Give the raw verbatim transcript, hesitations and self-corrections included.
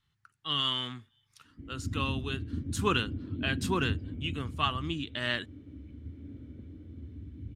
Um, let's go with Twitter. At Twitter, you can follow me at